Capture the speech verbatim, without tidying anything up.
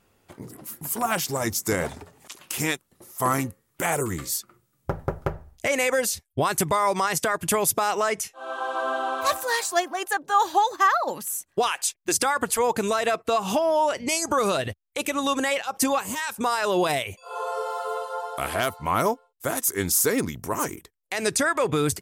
Flashlight's dead. Can't find batteries. Hey, neighbors. Want to borrow my Star Patrol spotlight? That flashlight lights up the whole house. Watch. The Star Patrol can light up the whole neighborhood. It can illuminate up to a half mile away. A half mile? That's insanely bright. And the Turbo Boost